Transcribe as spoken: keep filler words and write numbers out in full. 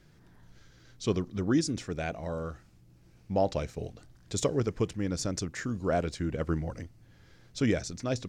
So the the reasons for that are multifold. To start with, it puts me in a sense of true gratitude every morning. So yes, it's nice to